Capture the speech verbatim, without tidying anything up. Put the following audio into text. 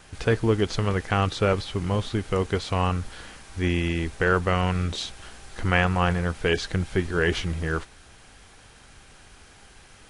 take a look at some of the concepts, but mostly focus on the bare bones command line interface configuration here.